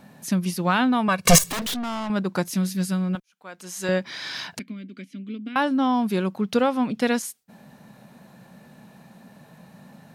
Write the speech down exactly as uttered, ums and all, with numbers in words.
edukacją wizualną, artystyczną, edukacją związaną na przykład z taką edukacją globalną, wielokulturową i teraz